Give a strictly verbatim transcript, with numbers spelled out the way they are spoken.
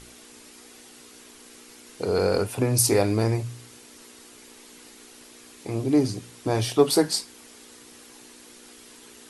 آه، فرنسي، ألماني، إنجليزي. ماشي، توب ستة.